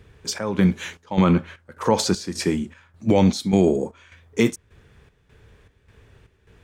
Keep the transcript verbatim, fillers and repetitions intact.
It's held in common across the city once more. It's